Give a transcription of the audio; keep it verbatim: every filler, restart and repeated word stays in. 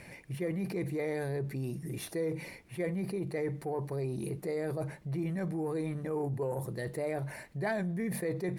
Jannick et Pierre, puis Gustet, Jannick était propriétaire d'une bourrine au bord de terre, d'un buffet